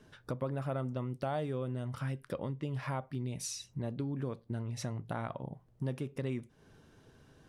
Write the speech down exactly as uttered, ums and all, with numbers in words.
Kapag nakaramdam tayo ng kahit kaunting happiness na dulot ng isang tao, nagkikrave